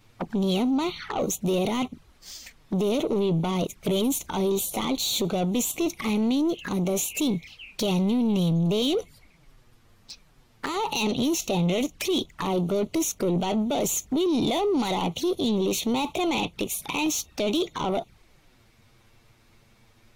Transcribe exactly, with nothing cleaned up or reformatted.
Near my house there are there we buy grains, oil, salt, sugar, biscuit and many other things. Can you name them? I am in standard three. I go to school by bus. We learn Marathi, English, mathematics and study our